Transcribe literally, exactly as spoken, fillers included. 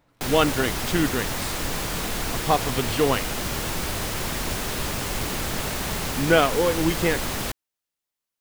One drink, two drinks, a puff of a joint. No, we can't